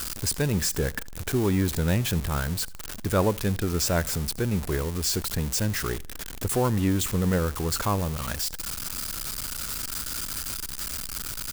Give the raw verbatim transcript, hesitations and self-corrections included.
The spinning stick, a tool used in ancient times, developed into the Saxon spinning wheel of the sixteenth century, the form used when America was colonized.